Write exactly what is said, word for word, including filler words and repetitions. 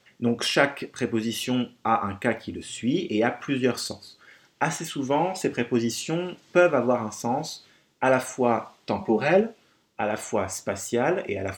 Donc chaque préposition a un cas qui le suit et a plusieurs sens. Assez souvent, ces prépositions peuvent avoir un sens à la fois temporel, à la fois spatial et à la